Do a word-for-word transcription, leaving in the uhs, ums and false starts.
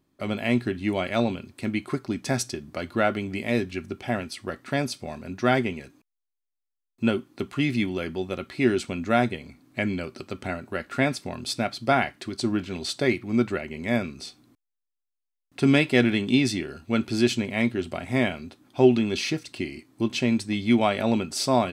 of an anchored U I element can be quickly tested by grabbing the edge of the parent's rect transform and dragging it. Note the preview label that appears when dragging, and note that the parent rect transform snaps back to its original state when the dragging ends. To make editing easier, when positioning anchors by hand, holding the Shift key will change the U I element size